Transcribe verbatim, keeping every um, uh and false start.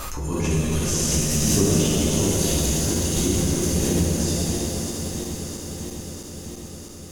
Pour eux,